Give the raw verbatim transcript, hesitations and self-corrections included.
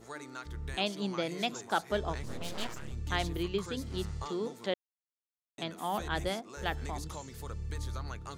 and in the next couple of minutes I'm releasing it to and all other platforms.